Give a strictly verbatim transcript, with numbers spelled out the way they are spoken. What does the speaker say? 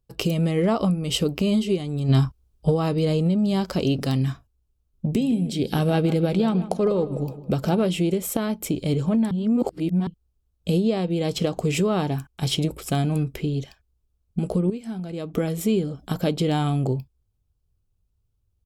akemerera omu maisho g'enju ya nyina owaabire aine emyaka igana. Bingi abaabire bari aha mukoro ogwo bakaba bajwire esaati eriho na imwe kubima eyi yaabire akira kujwara akiri kuzaana omupiira. Mukuru w'ihanga lya Brazil akagira ngu